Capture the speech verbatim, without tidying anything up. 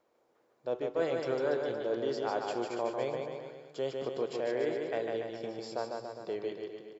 The people included in the list are Chew Chor Meng, James Puthucheary, and Lim Kim San David.